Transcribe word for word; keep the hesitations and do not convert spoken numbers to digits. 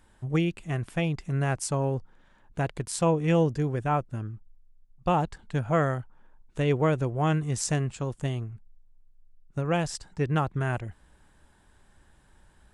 weak and faint in that soul that could so ill do without them, but to her they were the one essential thing. The rest did not matter.